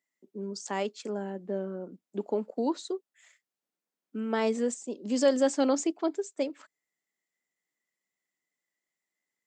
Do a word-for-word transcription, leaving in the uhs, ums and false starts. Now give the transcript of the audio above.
no site lá da do concurso, mas assim, visualização eu não sei quantas tem,